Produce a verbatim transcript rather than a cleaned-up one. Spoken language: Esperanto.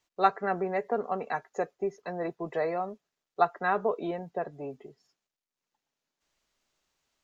La knabineton oni akceptis en rifuĝejon, la knabo ien perdiĝis.